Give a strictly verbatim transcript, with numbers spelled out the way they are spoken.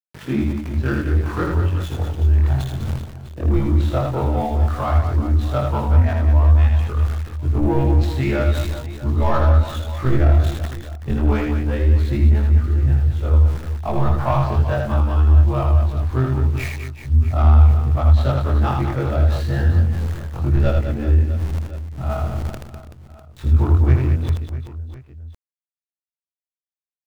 See, he considered it a privilege of sorts as a testament that we would suffer all in Christ, that we would suffer on behalf of our Master, that the world would see us, regard us, treat us in the way that they see him and treat him. So I want to process that in my mind as well. It's a privilege. Uh, if I'm suffering, not because I've sinned, because I've committed uh, some sort of wickedness.